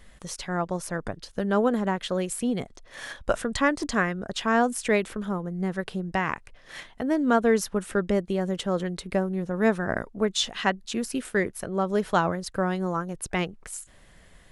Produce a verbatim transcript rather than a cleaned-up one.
this terrible serpent, though no one had actually seen it. But from time to time, a child strayed from home and never came back. And then mothers would forbid the other children to go near the river, which had juicy fruits and lovely flowers growing along its banks.